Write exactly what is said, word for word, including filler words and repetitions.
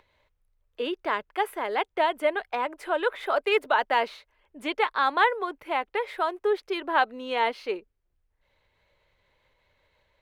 এই টাটকা স্যালাডটা যেন এক ঝলক সতেজ বাতাস, যেটা আমার মধ্যে একটা সন্তুষ্টির ভাব নিয়ে আসে।